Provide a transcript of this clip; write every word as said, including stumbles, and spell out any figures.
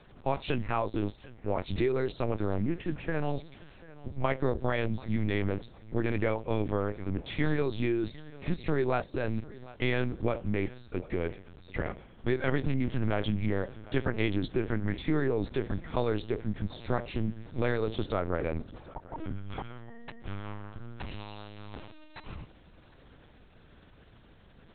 auction houses, watch dealers, some of their own YouTube channels, micro brands, you name it. We're going to go over the materials used, history lesson, and what makes a good strap. We have everything you can imagine here, different ages, different materials, different colors, different construction. Larry, let's just dive right in.